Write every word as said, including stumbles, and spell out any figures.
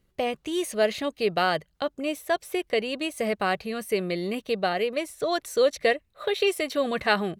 पैंतीस वर्षों के बाद अपने सबसे करीबी सहपाठियों से मिलने के बारे में सोच सोचकर खुशी से झूम उठा हूँ।